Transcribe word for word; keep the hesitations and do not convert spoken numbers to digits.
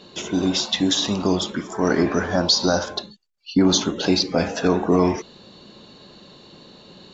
Released two singles before Abrahams left, he was replaced by Phil Grove.